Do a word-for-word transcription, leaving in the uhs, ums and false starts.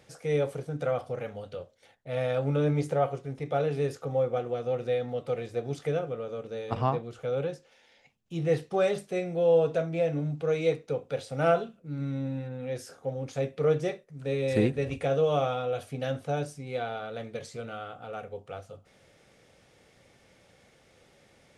Es que ofrecen trabajo remoto. Eh, uno de mis trabajos principales es como evaluador de motores de búsqueda, evaluador de, de Ajá. buscadores. Y después tengo también un proyecto personal, mm, es como un side project de- Sí. dedicado a las finanzas y a la inversión a a largo plazo.